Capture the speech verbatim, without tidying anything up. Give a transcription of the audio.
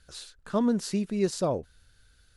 Come and see for yourself.